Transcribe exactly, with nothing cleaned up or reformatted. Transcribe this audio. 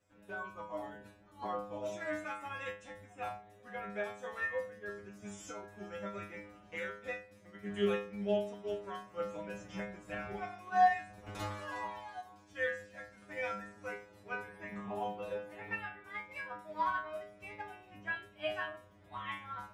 That was a hard, hard pull. Sure, that's not it. Check this out. We're gonna bounce our way over here, but this is so cool. They have like an air pit, and we can do like multiple front flips on this. Check this out. What, Liz? Cheers, check this thing out. This is like, what's this thing called, Liz? I don't know. It reminds me of a blob. I was scared that when you jumped in, I was flying off.